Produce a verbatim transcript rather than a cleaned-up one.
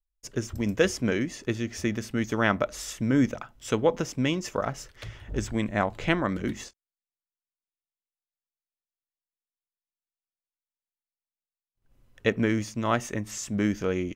is when this moves, as you can see, this moves around but smoother. So what this means for us is when our camera moves, it moves nice and smoothly